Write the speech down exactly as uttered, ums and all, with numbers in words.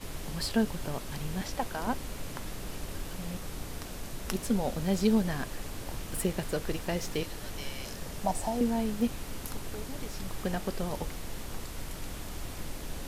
面白いことありましたか？いつも同じような生活を繰り返しているので、まあ、幸いね、ここまで深刻なことは起き